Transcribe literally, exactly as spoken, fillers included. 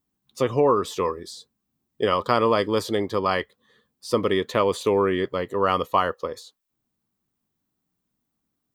It's like horror stories, you know, kind of like listening to like somebody tell a story like around the fireplace.